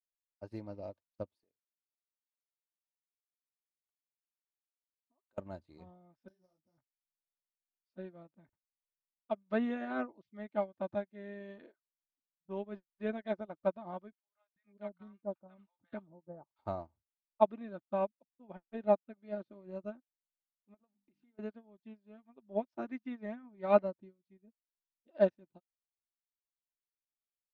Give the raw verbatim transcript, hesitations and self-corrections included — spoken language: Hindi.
हंसी मजाक सबसे करना चाहिए। हाँ, सही बात है, सही बात है। अब वही है यार, उसमें क्या होता था कि दो बजे तक ऐसा लगता था हाँ भाई पूरा दिन का काम खत्म हो गया। हाँ। अब नहीं लगता, अब अब तो भाई रात तक भी ऐसे हो जाता है। मतलब इसी वजह से वो चीज़ जो है, मतलब बहुत सारी चीज़ें हैं, याद आती है वो चीज़ें, ऐसे था।